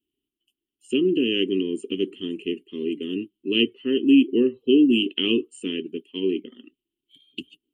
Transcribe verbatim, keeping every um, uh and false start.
Some diagonals of a concave polygon lie partly or wholly outside the polygon.